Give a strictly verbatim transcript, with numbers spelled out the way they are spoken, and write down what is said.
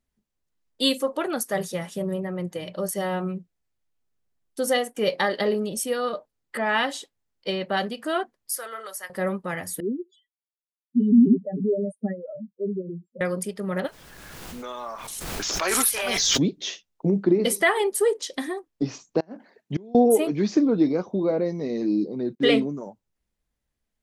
Y fue por nostalgia, genuinamente. O sea, mm, tú sabes que al, al inicio Crash eh, Bandicoot solo lo sacaron para Switch y también Spyro, el del dragoncito morado. No, Spyro está en Switch. ¿Cómo crees? Está en Switch, ajá. ¿Está? Yo, Sí, yo ese lo llegué a jugar en el, en el Play Play. uno.